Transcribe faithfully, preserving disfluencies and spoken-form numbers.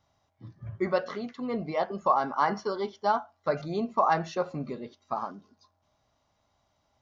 Übertretungen werden vor einem Einzelrichter, Vergehen vor einem Schöffengericht verhandelt.